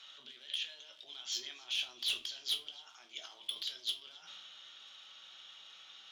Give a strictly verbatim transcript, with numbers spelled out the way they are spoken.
Dobrý večer, u nás nemá šancu cenzúra ani autocenzúra.